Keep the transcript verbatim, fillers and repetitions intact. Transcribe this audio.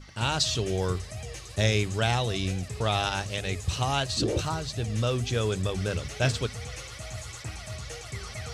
eyesore, a rallying cry, and a pod, some positive mojo and momentum. That's what